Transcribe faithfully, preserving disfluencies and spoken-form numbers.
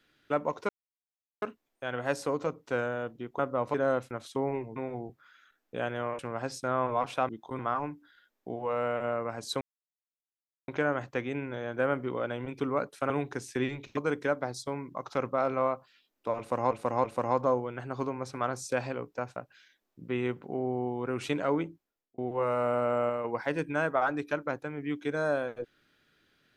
كلاب اكتر. يعني بحس قطط آه، بيكون بقى كده في نفسهم و- يعني مش بحس ان انا ما بعرفش العب بيكون معاهم، وبحسهم كده محتاجين، يعني دايما بيبقوا نايمين طول الوقت، فانا لهم مكسرين كده. بفضل الكلاب بحسهم اكتر بقى اللي هو بتوع الفرهاد الفرهاد الفرهده، وان احنا ناخدهم مثلا معانا الساحل وبتاع، فبيبقوا روشين قوي. و... وحته ان انا يبقى عندي كلب اهتم بيه وكده،